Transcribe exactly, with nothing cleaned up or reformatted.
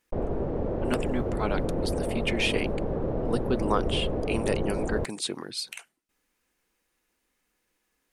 Another new product was the Future Shake, a liquid lunch aimed at younger consumers.